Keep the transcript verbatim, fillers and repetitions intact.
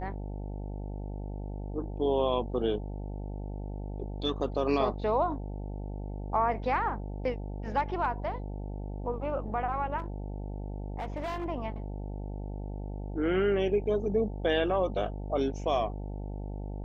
बाप रे, इतना खतरनाक। सोचो, और क्या, पिज्जा की बात है, वो भी बड़ा वाला, ऐसे जान देंगे? हम्म मेरे ख्याल से देखो, पहला होता है अल्फा,